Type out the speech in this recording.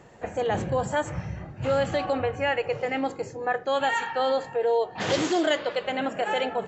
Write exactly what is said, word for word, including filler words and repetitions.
Las cosas. Yo estoy convencida de que tenemos que sumar todas y todos, pero ese es un reto que tenemos que hacer en